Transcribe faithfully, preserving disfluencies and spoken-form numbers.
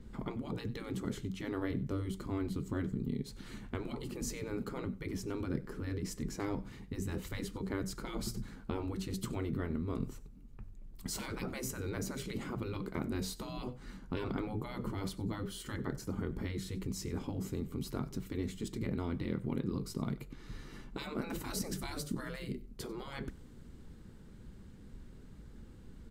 and what they're doing to actually generate those kinds of revenues. And what you can see, and the kind of biggest number that clearly sticks out, is their Facebook ads cost, um, which is twenty grand a month. So that being said, then let's actually have a look at their store, um, and we'll go across, we'll go straight back to the home page so you can see the whole thing from start to finish, just to get an idea of what it looks like. Um, and the first things first, really, to my